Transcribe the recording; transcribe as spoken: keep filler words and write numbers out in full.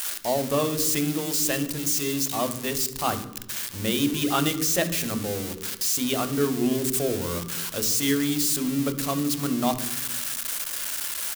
Although single sentences of this type may be unexceptionable, see under Rule four, a series soon becomes monotonous.